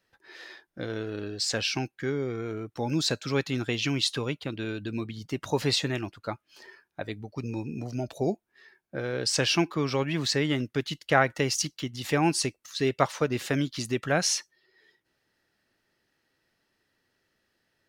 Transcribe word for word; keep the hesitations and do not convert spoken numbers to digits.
Heu, sachant que, heu, pour nous, ça a toujours été une région historique, hein, de de mobilité professionnelle, en tout cas, avec beaucoup de mou mouvements pro. Heu, sachant qu'aujourd'hui, vous savez, il y a une petite caractéristique qui est différente, c'est que vous avez parfois des familles qui se déplacent